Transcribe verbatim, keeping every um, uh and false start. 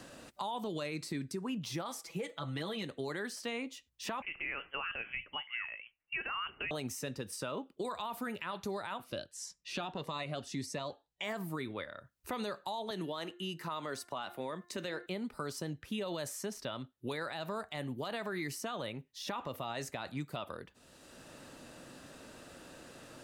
All the way to, did we just hit a million orders stage? Shop selling scented soap or offering outdoor outfits. Shopify helps you sell everywhere. From their all-in-one e-commerce platform to their in-person P O S system, wherever and whatever you're selling, Shopify's got you covered.